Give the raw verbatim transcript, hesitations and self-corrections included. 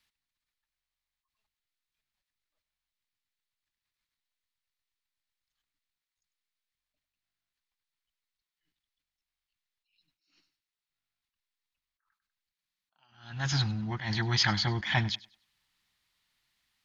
啊，那这种我感觉我小时候看就